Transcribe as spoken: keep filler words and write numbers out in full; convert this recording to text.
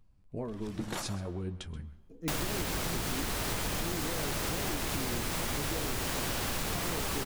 Or go do say a word to him. Exactly.